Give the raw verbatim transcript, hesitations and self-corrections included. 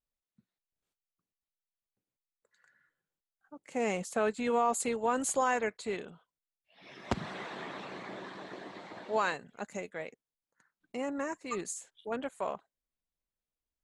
Okay, so do you all see one slide or two? One. Okay, great. Ann Matthews, wonderful.